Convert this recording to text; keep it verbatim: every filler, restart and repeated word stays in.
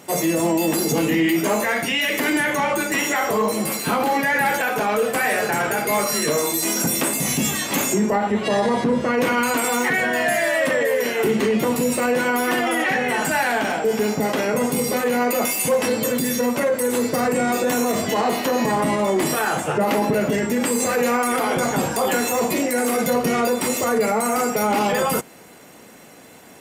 Então que aqui é que o negócio fica bom. A mulherada da Urbaiana goziou. E bate palma pro Taiá. E gritam pro Taiá. E dentro dela pro Taiada. Você precisa ver pelo Taiada. Elas passam mal. Já vão presente pro Taiada. Até calcinha elas jogaram pro Taiada.